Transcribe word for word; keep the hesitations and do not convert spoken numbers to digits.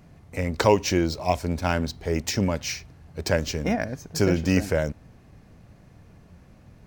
And coaches oftentimes pay too much attention yeah, it's, it's to the defense.